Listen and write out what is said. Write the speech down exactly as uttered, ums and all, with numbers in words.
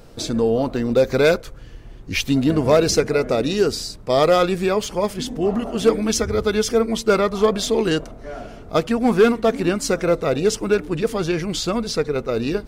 Assinou ontem um decreto extinguindo várias secretarias para aliviar os cofres públicos e algumas secretarias que eram consideradas obsoletas. Aqui o governo está criando secretarias quando ele podia fazer junção de secretaria